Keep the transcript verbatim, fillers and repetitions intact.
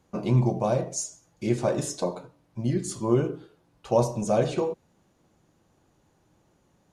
Ingo Beitz, Eva Istok, Nils Röhl, Thorsten Salchow